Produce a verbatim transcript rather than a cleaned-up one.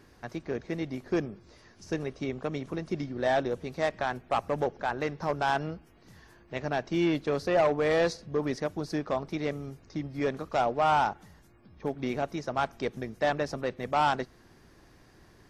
ที่เกิดขึ้นได้ดีขึ้นซึ่งในทีมก็มีผู้เล่นที่ดีอยู่แล้วเหลือเพียงแค่การปรับระบบการเล่นเท่านั้นในขณะที่โจเซ่อัลเวสเบอร์วิสครับกุนซือของทีมทีมเยือนก็กล่าวว่าโชคดีครับที่สามารถเก็บหนึ่งแต้มได้สำเร็จในบ้าน